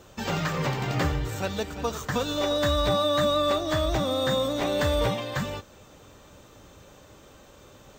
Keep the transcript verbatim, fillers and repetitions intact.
خلک پخپلو